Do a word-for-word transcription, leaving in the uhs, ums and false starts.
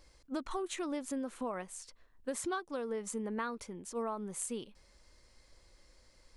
The poacher lives in the forest. The smuggler lives in the mountains or on the sea.